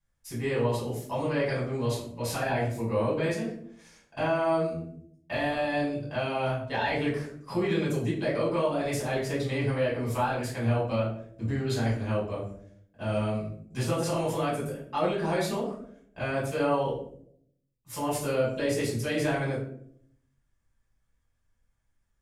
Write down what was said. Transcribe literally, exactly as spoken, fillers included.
studeren was of andere werk aan het doen was, was zij eigenlijk voor Go bezig. Um, en uh, ja, eigenlijk groeide het op die plek ook al en is er eigenlijk steeds meer gaan werken. Mijn vader is gaan helpen, de buren zijn gaan helpen. Um, dus dat is allemaal vanuit het ouderlijke huis nog. Uh, terwijl vanaf de PlayStation twee zijn we het